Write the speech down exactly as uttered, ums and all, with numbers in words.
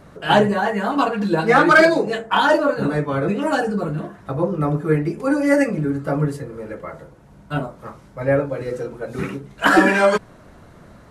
ഞാൻ പറഞ്ഞിട്ടില്ല, ഞാൻ പറയുന്നു. ആര് പറഞ്ഞു? നിങ്ങളോട് ആരും പറഞ്ഞു? അപ്പം നമുക്ക് വേണ്ടി ഒരു ഏതെങ്കിലും ഒരു തമിഴ് സിനിമയിലെ പാട്ട് ആണോ? മലയാളം പാടിയാൽ ചിലപ്പോൾ കണ്ടുപിടിക്കും.